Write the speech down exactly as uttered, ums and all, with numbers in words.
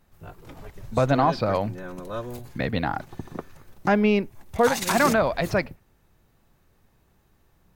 But then also, down the level. Maybe not. I mean, part of I, I don't know. It's like